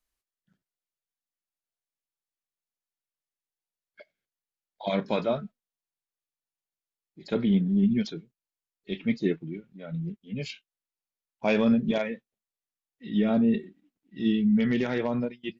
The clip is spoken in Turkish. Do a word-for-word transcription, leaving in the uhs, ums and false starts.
Arpadan e, tabii yen- yeniyor tabii. Ekmekle yapılıyor. Yani ye- yenir. Hayvanın yani yani e, memeli hayvanların yediği